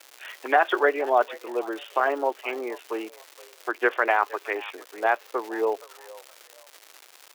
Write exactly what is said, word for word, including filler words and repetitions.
And that's what Radiologic delivers simultaneously for different applications. And that's the real